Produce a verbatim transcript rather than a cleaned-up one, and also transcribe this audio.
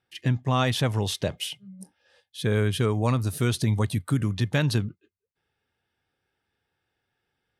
imply several steps. Mm-hmm. So, so one of the first things what you could do depends a